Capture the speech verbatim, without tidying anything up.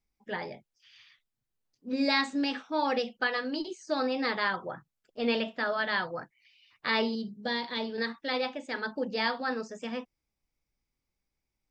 playa. Las mejores para mí son en Aragua, en el estado de Aragua. Hay, va- hay unas playas que se llama Cuyagua, no sé si has